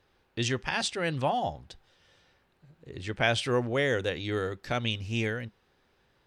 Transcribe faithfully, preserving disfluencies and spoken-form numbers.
Is your pastor involved? Is your pastor aware that you're coming here?